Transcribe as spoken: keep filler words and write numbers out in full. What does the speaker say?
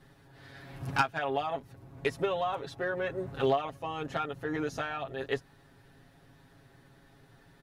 I've had a lot of, it's been a lot of experimenting and a lot of fun trying to figure this out, and it, it's